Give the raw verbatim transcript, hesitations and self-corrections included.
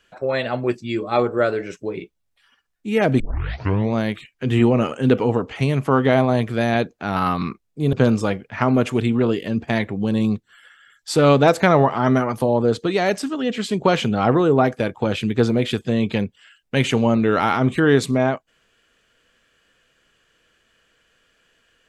point, I'm with you. I would rather just wait. Yeah, because like, do you want to end up overpaying for a guy like that? Um, you know, depends like how much would he really impact winning. So that's kind of where I'm at with all this. But yeah, it's a really interesting question, though. I really like that question because it makes you think and makes you wonder. I- I'm curious, Matt.